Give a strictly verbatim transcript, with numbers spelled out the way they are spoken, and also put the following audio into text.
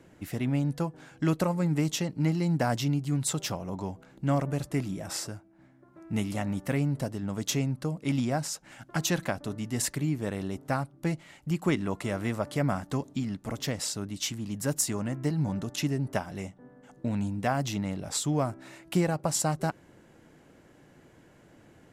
Riferimento lo trovo invece nelle indagini di un sociologo, Norbert Elias. Negli anni trenta del Novecento, Elias ha cercato di descrivere le tappe di quello che aveva chiamato il processo di civilizzazione del mondo occidentale. Un'indagine, la sua, che era passata